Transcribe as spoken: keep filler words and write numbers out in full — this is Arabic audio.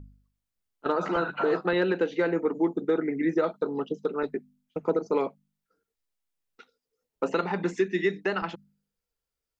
انا اصلا بقيت ميال لتشجيع ليفربول في الدوري الانجليزي اكتر من مانشستر يونايتد عشان خاطر صلاح. بس انا بحب السيتي جدا عشان